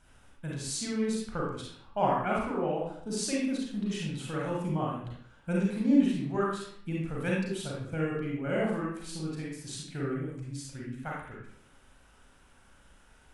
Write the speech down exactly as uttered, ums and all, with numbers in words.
and a serious purpose are, after all, the safest conditions for a healthy mind, and the community works in preventive psychotherapy wherever it facilitates the securing of these three factors.